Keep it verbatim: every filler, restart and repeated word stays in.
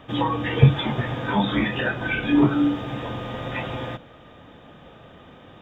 Construire quatre, je suis voilà.